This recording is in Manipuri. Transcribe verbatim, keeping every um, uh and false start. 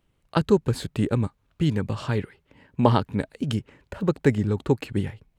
ꯑꯇꯣꯞꯄ ꯁꯨꯇꯤ ꯑꯃ ꯄꯤꯅꯕ ꯍꯥꯏꯔꯣꯏ꯫ ꯃꯍꯥꯛꯅ ꯑꯩꯒꯤ ꯊꯕꯛꯇꯒꯤ ꯂꯧꯊꯣꯛꯈꯤꯕ ꯌꯥꯏ꯫